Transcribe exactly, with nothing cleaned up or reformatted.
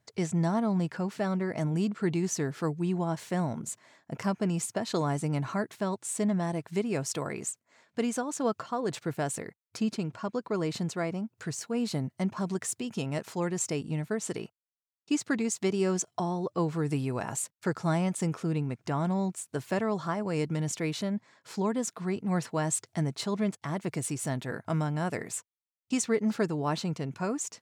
is not only co-founder and lead producer for Wiwa Films, a company specializing in heartfelt cinematic video stories, but he's also a college professor teaching public relations writing, persuasion, and public speaking at Florida State University. He's produced videos all over the U S for clients including McDonald's, the Federal Highway Administration, Florida's Great Northwest, and the Children's Advocacy Center, among others. He's written for The Washington Post,